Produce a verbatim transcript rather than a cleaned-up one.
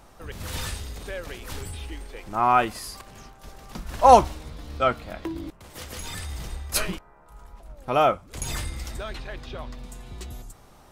Very good shooting. Nice. Oh, okay. Hello. Nice headshot.